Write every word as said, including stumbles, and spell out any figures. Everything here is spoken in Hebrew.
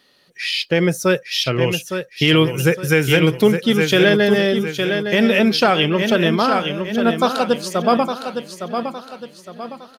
שתים עשרה שלוש, כאילו זה נתון כאילו של אין שערים, לא משנה מה, נצח עד אפס, סבבה, סבבה, סבבה,